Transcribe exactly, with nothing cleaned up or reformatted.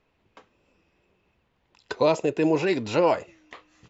классный ты мужик джой